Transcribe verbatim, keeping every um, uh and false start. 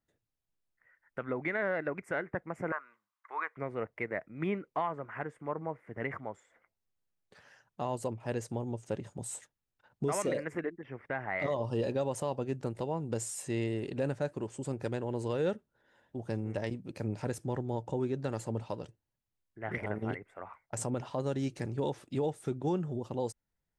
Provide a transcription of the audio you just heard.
طب لو جينا لو جيت سألتك مثلا، في وجهة نظرك كده، مين أعظم حارس مرمى في تاريخ مصر؟ اعظم حارس مرمى في تاريخ مصر. طبعا بص، من الناس اللي أنت شفتها يعني. اه هي اجابه صعبه جدا طبعا، بس اللي انا فاكره خصوصا كمان وانا صغير، وكان مم. لعيب، كان حارس مرمى قوي جدا، عصام الحضري. لا خلاف عليه يعني بصراحة. عصام الحضري كان يقف يقف في الجون هو خلاص.